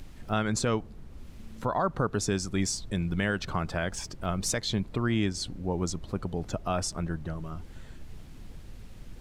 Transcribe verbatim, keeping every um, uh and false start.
Um, and so for our purposes, at least in the marriage context, um, Section three is what was applicable to us under DOMA.